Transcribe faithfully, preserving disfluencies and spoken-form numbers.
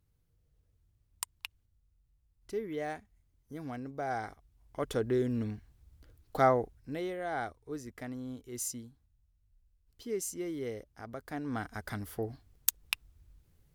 Tewia nye hɔn ba a ɔtɔ do enum. Kwaw ne yer a odzi kan nye Esi. Piesie yɛ abakan ma akanfo.